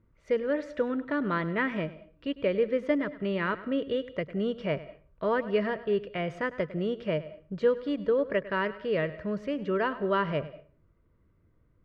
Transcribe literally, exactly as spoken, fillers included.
Silverstone का मानना है कि टेलीविज़न अपने आप में एक तकनीक है और यह एक ऐसा तकनीक है जो कि दो प्रकार के अर्थों से जुड़ा हुआ है।